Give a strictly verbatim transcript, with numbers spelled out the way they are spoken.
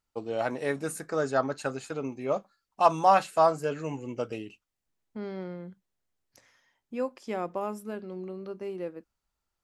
oluyor. Hani evde sıkılacağıma çalışırım diyor. Ama maaş falan zerre umrunda değil. Hmm. Yok ya, bazılarının umrunda değil, evet.